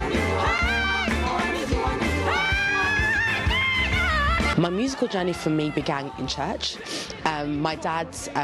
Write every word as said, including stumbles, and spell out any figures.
My musical journey for me began in church. Um, my dad